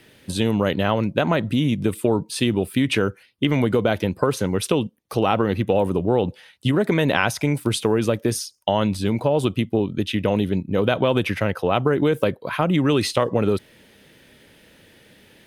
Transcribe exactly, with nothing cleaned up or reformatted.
Zoom right now, and that might be the foreseeable future. Even when we go back to in person, we're still collaborating with people all over the world. Do you recommend asking for stories like this on Zoom calls with people that you don't even know that well, that you're trying to collaborate with? Like, how do you really start one of those?